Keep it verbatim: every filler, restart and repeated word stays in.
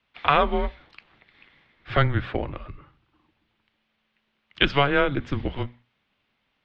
Aber fangen wir vorne an. Es war ja letzte Woche